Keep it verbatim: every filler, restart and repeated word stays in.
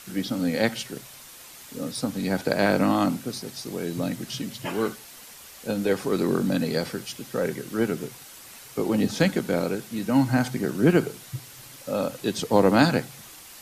to be something extra. You know, something you have to add on because that's the way language seems to work. And therefore there were many efforts to try to get rid of it. But when you think about it, you don't have to get rid of it. Uh, it's automatic.